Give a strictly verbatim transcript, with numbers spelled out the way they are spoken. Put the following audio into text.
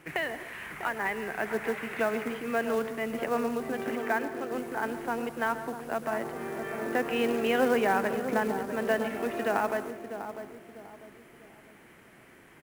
Ah nein, also das ist, glaube ich, nicht immer notwendig, aber man muss natürlich ganz von unten anfangen mit Nachwuchsarbeit. Da gehen mehrere Jahre ins Land, bis man dann die Früchte der Arbeit